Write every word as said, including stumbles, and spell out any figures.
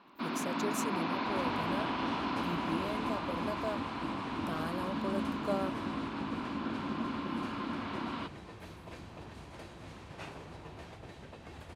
नॅटफ्लिक्साचेर cinema पळयतना V P N वापरनाका. ता लाव पडत तुका.